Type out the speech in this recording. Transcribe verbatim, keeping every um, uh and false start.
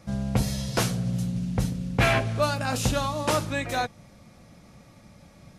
But I sure think I